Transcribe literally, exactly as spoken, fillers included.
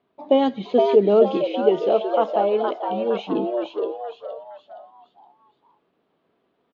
Père du sociologue et philosophe Raphaël Liogier.